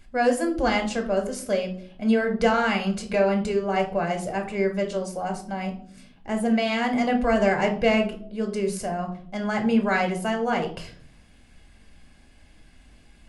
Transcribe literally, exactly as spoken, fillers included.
Rose and Blanche are both asleep, and you are dying to go and do likewise after your vigils last night. As a man and a brother, I beg you'll do so, and let me ride as I like."